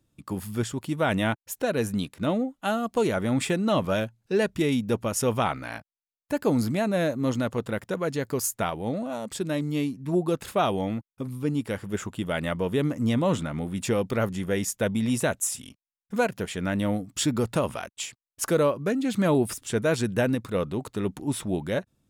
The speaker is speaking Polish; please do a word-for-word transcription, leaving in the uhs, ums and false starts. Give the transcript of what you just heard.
wyszukiwania, stare znikną, a pojawią się nowe, lepiej dopasowane. Taką zmianę można potraktować jako stałą, a przynajmniej długotrwałą w wynikach wyszukiwania, bowiem nie można mówić o prawdziwej stabilizacji. Warto się na nią przygotować. Skoro będziesz miał w sprzedaży dany produkt lub usługę,